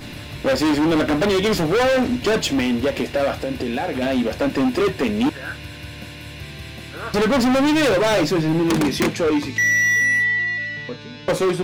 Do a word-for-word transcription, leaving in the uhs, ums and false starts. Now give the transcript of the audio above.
Voy a seguir segundo la campaña de Gears of War Judgment, ya que está bastante larga y bastante entretenida. Hasta el próximo video, bye, soy el dieciocho y soy